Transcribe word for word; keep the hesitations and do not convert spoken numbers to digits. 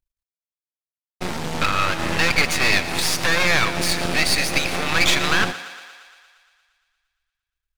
Uh, negative. Stay out. This is the formation map.